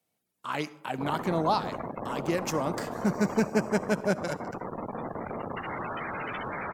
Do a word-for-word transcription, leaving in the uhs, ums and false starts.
I, I'm not going to lie. I get drunk.